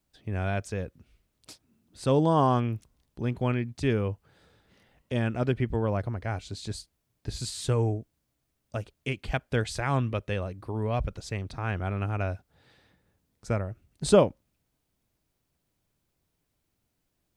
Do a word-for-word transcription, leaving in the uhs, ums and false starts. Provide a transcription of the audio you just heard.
You know, that's it. So long, Blink one eighty-two. And other people were like, oh my gosh, this just, this is so, like, it kept their sound, but they, like, grew up at the same time. I don't know how to, et cetera. So,